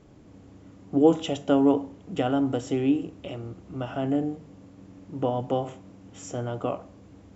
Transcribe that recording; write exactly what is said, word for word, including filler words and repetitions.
Worcester Road Jalan Berseri and Maghain Aboth Synagogue